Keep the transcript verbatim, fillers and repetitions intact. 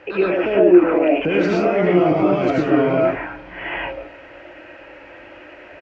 Your food. There's nothing on the